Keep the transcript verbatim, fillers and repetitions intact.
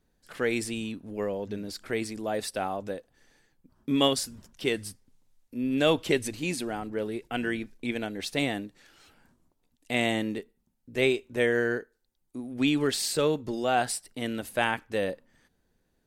crazy world and this crazy lifestyle that most kids, no kids that he's around really under even understand. And they, they're, we were so blessed in the fact that